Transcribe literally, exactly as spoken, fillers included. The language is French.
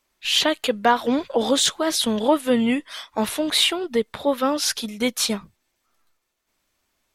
Chaque baron reçoit son revenu en fonction des provinces qu'il détient.